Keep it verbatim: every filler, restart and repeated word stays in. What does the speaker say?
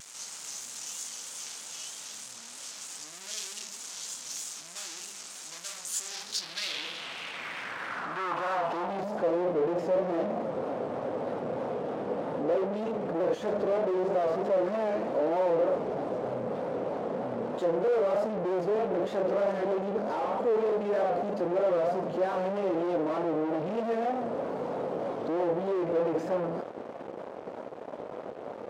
दो हजार तेईस का ये प्रेडिक्शन है। लैंगिक नक्षत्र मेष राशि पर है और चंद्र राशि बेजोड़ नक्षत्र है, लेकिन आपको यदि आपकी चंद्र राशि क्या है ये मालूम नहीं है तो भी ये प्रेडिक्शन